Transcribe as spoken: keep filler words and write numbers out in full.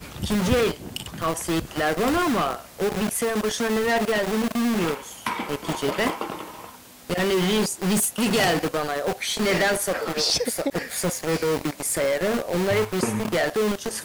İkinci el tavsiye ettiler bana ama o bilgisayarın başına neler geldiğini bilmiyoruz neticede. Yani ris riskli geldi bana. O kışı neden satıyor kısa, kısa sürede o bilgisayarı? Onlar hep riskli geldi. Onun için